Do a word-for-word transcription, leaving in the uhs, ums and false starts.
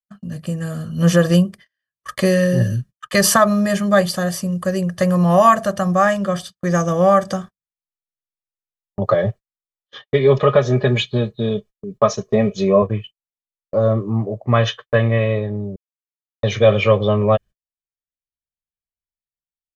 aqui no, no jardim, porque, Uhum. porque sabe-me mesmo bem estar assim um bocadinho. Tenho uma horta também, gosto de cuidar da horta. Ok. Eu, eu, por acaso, em termos de, de passatempos e hobbies, hum, o que mais que tenho é, é jogar jogos online.